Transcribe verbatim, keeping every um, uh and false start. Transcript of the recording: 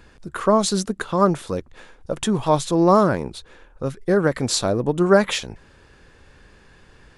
The cross is the conflict of two hostile lines, of irreconcilable direction.